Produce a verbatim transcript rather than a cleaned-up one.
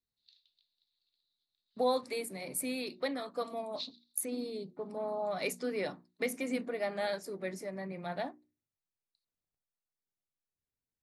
Walt Disney, sí, bueno, como, sí, como estudio. ¿Ves que siempre gana su versión animada?